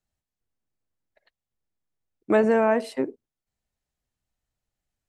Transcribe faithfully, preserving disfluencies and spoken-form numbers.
Mas eu acho